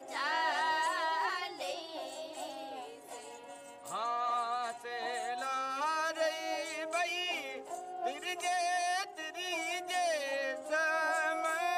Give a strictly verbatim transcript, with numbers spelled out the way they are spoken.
चाले हाँ चला रही भाई तिरजे तिरजे